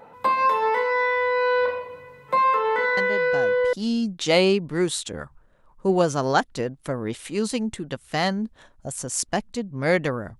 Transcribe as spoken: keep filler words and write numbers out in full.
By P J Brewster, who was elected for refusing to defend a suspected murderer.